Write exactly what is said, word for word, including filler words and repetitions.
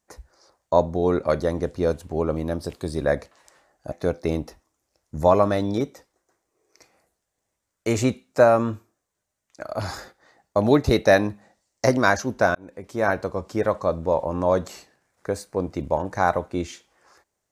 abból a gyenge piacból, ami nemzetközileg történt, valamennyit. És itt um, a múlt héten egymás után kiálltak a kirakatba a nagy központi bankárok is,